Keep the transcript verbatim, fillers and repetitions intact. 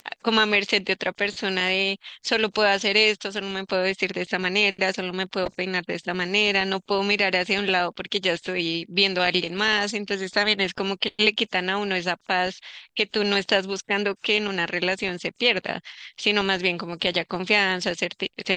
como a merced de otra persona de solo puedo hacer esto, solo me puedo vestir de esta manera, solo me puedo peinar de esta manera, no puedo mirar hacia un lado porque ya estoy viendo a alguien más, entonces también es como que le quitan a uno esa paz que tú no estás buscando que en una relación se pierda, sino más bien como que haya confianza, certi-